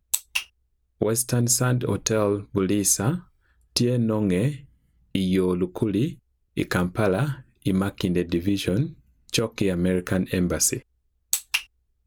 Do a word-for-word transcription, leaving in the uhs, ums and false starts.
Western Sand Hotel Buliisa tye nonge i yo Lukuli i Kampala i Makindye Division cok ki American Embassy.